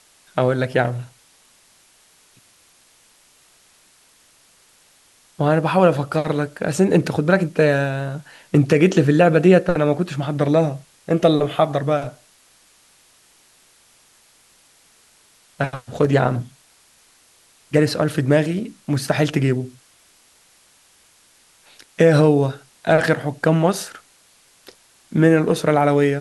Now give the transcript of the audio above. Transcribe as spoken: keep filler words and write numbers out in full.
اقول لك يا عم، وانا بحاول افكر لك، اصل انت خد بالك، انت انت جيت لي في اللعبه ديت، انا ما كنتش محضر لها، انت اللي محضر بقى. طب خد يا عم، جالي سؤال في دماغي مستحيل تجيبه. ايه هو اخر حكام مصر من الاسره العلويه؟